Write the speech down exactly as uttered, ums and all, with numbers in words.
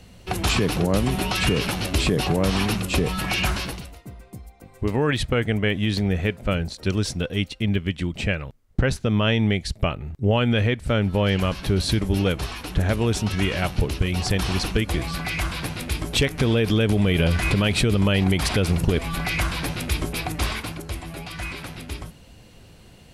Check one, check, check one, check. We've already spoken about using the headphones to listen to each individual channel. Press the main mix button. Wind the headphone volume up to a suitable level to have a listen to the output being sent to the speakers. Check the L E D level meter to make sure the main mix doesn't clip.